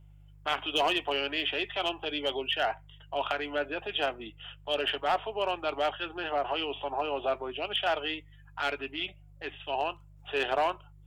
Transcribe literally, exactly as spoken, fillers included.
محدوده‌های پایانی شهید کلانتری و گلچهر. آخرین وضعیت جوی: بارش برف و باران در برخی از محورهای استان‌های آذربایجان شرقی، اردبیل، اصفهان، تهران،